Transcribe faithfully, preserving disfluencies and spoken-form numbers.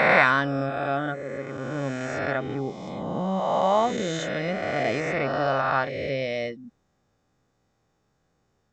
hanno era più parte